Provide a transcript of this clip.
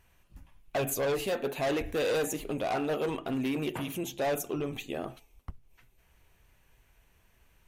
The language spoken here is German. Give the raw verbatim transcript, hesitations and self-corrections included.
Als solcher beteiligte er sich unter anderem an Leni Riefenstahls Olympia.